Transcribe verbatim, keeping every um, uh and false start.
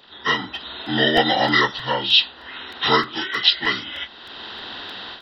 and no one on earth has tried to explain.